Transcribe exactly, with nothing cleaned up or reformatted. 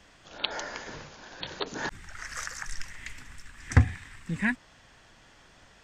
你看。